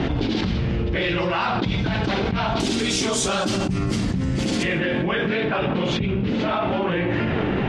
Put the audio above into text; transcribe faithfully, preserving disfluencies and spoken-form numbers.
Pero la vida es tan capriciosa que después de tantos sinsabores